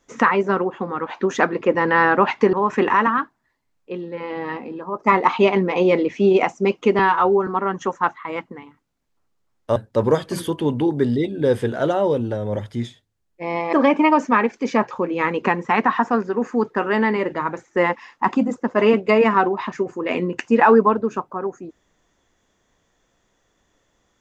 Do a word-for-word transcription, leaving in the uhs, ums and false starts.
لسه عايزه اروح وما روحتوش قبل كده. انا رحت اللي هو في القلعه اللي اللي هو بتاع الاحياء المائيه اللي فيه اسماك كده، اول مره نشوفها في حياتنا يعني. اه، طب رحت الصوت والضوء بالليل في القلعة ولا ما رحتيش؟ آه، لغايه هناك بس ما عرفتش ادخل يعني، كان ساعتها حصل ظروف واضطرينا نرجع، بس آه، اكيد السفريه الجايه هروح اشوفه لان كتير قوي برضو شكروا فيه.